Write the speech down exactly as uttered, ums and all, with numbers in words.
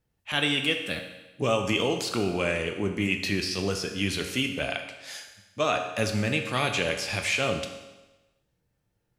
How do you get there? Well, the old school way would be to solicit user feedback. But as many projects have shown,